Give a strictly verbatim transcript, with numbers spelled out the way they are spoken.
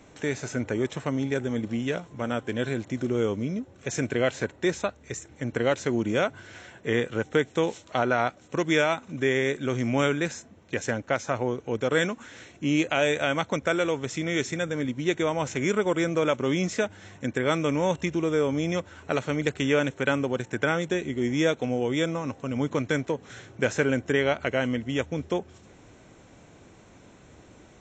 sesenta y ocho familias de Melipilla van a tener el título de dominio. Es entregar certeza, es entregar seguridad eh, respecto a la propiedad de los inmuebles, ya sean casas o, o terrenos, y a, además contarle a los vecinos y vecinas de Melipilla que vamos a seguir recorriendo la provincia, entregando nuevos títulos de dominio a las familias que llevan esperando por este trámite y que hoy día como gobierno nos pone muy contentos de hacer la entrega acá en Melipilla junto